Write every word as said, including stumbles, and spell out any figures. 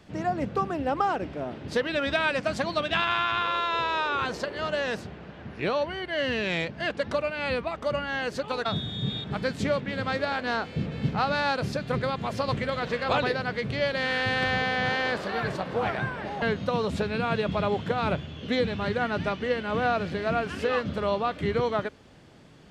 Laterales tomen la marca. Se viene Vidal, está el segundo Vidal, señores. Giovini, este es Coronel, va Coronel, centro de... Atención, viene Maidana. A ver, centro que va pasado, Quiroga llegaba, vale. Maidana que quiere. Señores, afuera. Todos en el área para buscar. Viene Maidana también, a ver, llegará al centro, va Quiroga.